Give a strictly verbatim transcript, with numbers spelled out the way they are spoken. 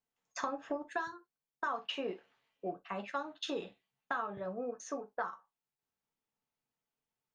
从服装、道具、舞台装置到人物塑造。